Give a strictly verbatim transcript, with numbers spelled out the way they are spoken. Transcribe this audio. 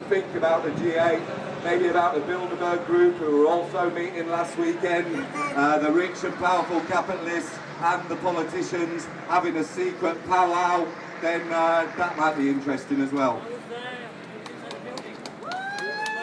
Think about the G eight, maybe about the Bilderberg Group, who were also meeting last weekend, uh, the rich and powerful capitalists and the politicians having a secret powwow, then uh, that might be interesting as well.